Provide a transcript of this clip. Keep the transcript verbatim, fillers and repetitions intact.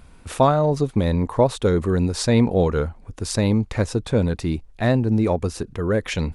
Files of men crossed over in the same order, with the same taciturnity, and in the opposite direction.